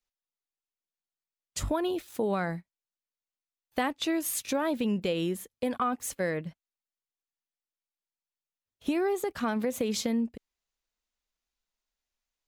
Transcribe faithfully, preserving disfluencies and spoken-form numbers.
twenty-four. Thatcher's striving days in Oxford. Here is a conversation